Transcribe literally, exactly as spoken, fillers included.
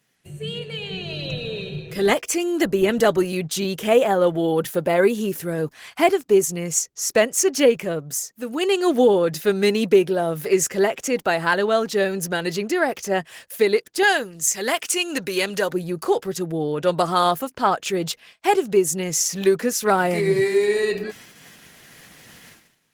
Collecting the B M W G K L Award for Berry Heathrow, Head of Business, Spencer Jacobs. The winning award for Mini Big Love is collected by Halliwell Jones Managing Director, Philip Jones. Collecting the B M W Corporate Award on behalf of Partridge, Head of Business, Lucas Ryan. Good.